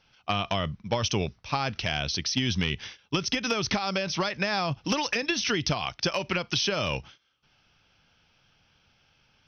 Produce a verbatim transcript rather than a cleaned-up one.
uh, or Barstool podcast, excuse me. Let's get to those comments right now. A little industry talk to open up the show.